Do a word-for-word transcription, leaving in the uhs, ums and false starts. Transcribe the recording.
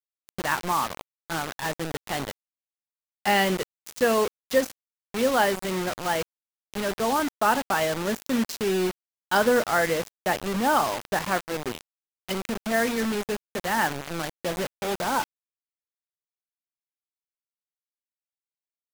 that model um, as independent. And so just realizing that, like, you know, go on Spotify and listen to other artists that you know that have released and compare your music to them, and like, does it hold up?